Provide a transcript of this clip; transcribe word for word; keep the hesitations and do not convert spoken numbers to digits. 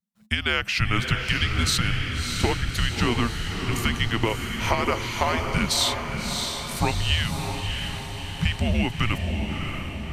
Inaction as they're getting this in, talking to each other, and thinking about how to hide this from you. People who have been